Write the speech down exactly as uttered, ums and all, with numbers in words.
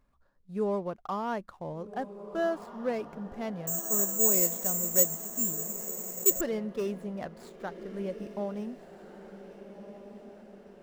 You're what I call a first-rate companion for a voyage down the Red Sea," he put in, gazing abstractedly at the awning.